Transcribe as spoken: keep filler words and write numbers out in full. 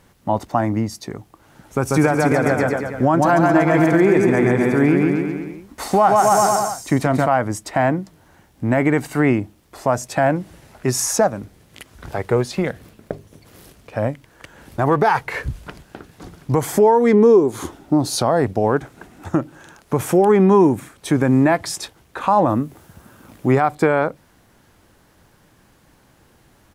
multiplying these two. So let's, let's do that, do that together. together. together. one times negative three is negative three, plus, plus two times five is ten. Negative three plus ten is seven. That goes here. Okay? Now we're back. Before we move, oh, sorry, board. Before we move to the next column, we have to